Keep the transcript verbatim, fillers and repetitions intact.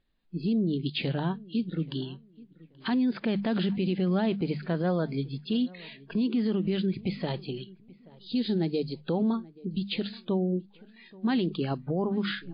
«Зимние вечера» и другие. Анненская также перевела и пересказала для детей книги зарубежных писателей: «Хижина дяди Тома» Бичерстоу, «Маленький Оборвуш»,